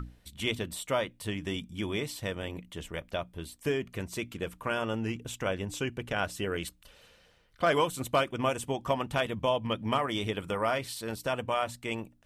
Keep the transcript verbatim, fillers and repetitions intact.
jetted straight to the U S, having just wrapped up his third consecutive crown in the Australian Supercar Series. Clay Wilson spoke with motorsport commentator Bob McMurray ahead of the race and started by asking